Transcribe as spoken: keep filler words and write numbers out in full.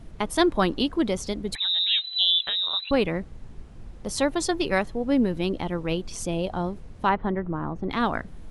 At some point equidistant between the equator, the surface of the Earth will be moving at a rate, say, of five hundred miles an hour.